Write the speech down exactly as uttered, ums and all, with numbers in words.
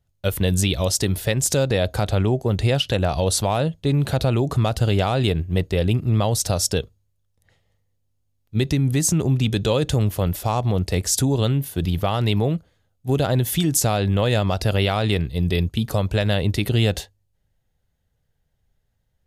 Öffnen Sie aus dem Fenster der Katalog- und Herstellerauswahl den Katalog Materialien mit der linken Maustaste. Mit dem Wissen um die Bedeutung von Farben und Texturen für die Wahrnehmung wurde eine Vielzahl neuer Materialien in den P COM Planner integriert.